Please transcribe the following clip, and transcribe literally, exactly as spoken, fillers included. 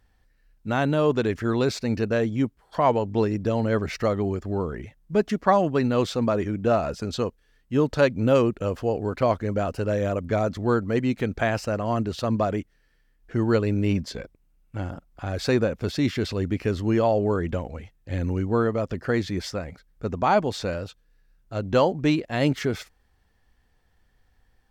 Now, I know that if you're listening today, you probably don't ever struggle with worry, but you probably know somebody who does. And so you'll take note of what we're talking about today out of God's Word. Maybe you can pass that on to somebody who really needs it. Uh, I say that facetiously because we all worry, don't we? And we worry about the craziest things. But the Bible says, uh, don't be anxious